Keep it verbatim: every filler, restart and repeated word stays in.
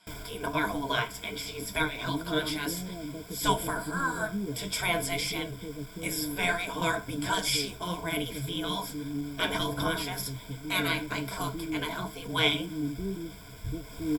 you know, our whole lives, and she's very health conscious. So for her to transition is very hard because she already feels I'm health conscious and I, I cook in a healthy way.